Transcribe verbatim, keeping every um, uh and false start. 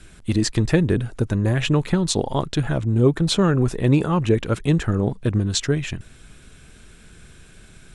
It is contended that the National Council ought to have no concern with any object of internal administration.